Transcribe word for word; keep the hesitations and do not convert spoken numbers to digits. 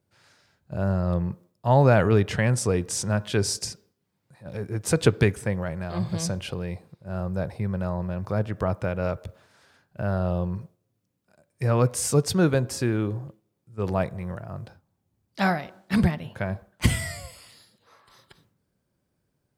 Um, all that really translates, not just, it's such a big thing right now, mm-hmm. essentially, um, that human element. I'm glad you brought that up. Um, you know, let's, let's move into the lightning round. All right. I'm ready. Okay.